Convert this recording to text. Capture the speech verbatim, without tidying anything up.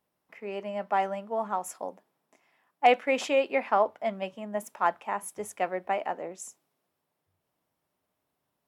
creating a bilingual household. I appreciate your help in making this podcast discovered by others.